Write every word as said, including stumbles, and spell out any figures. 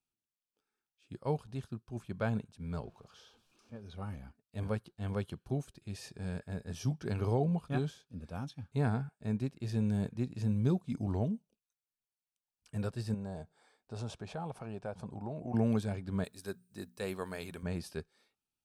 Als je je ogen dicht doet, proef je bijna iets melkigs. Ja, dat is waar, ja. En, ja. Wat, je, en wat je proeft is uh, uh, zoet en romig ja, dus. Inderdaad, ja. Ja, en dit is een, uh, dit is een Milky Oolong. En dat is een, uh, dat is een speciale variëteit van oolong. Oolong is eigenlijk de, me- is de, de thee waarmee je de meeste